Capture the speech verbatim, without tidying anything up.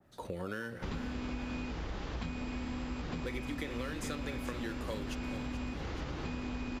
corner. Like if you can learn something from your coach,